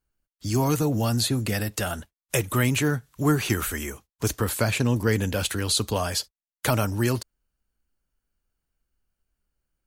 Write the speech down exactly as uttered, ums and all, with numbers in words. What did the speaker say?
You're the ones who get it done. At Grainger, we're here for you with professional-grade industrial supplies. Count on real